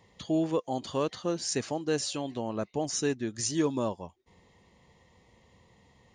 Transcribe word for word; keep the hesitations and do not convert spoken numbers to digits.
trouve entre autres ses fondations dans la pensée de Xiomore.